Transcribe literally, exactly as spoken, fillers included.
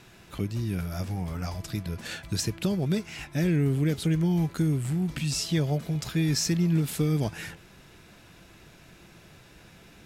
mercredi avant la rentrée de, de septembre, mais elle voulait absolument que vous puissiez rencontrer Céline Lefebvre,